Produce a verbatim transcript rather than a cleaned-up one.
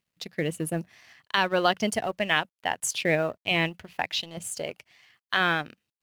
to criticism, uh, reluctant to open up. That's true. And perfectionistic. Um,